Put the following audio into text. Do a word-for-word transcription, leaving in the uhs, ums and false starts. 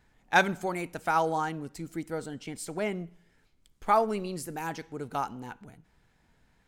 Evan Fournier at the foul line with two free throws and a chance to win probably means the Magic would have gotten that win.